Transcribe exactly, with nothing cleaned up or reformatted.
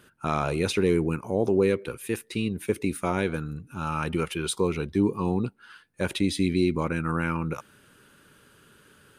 Uh, yesterday we went all the way up to fifteen fifty-five, and uh, I do have to disclose I do own F T C V, bought in around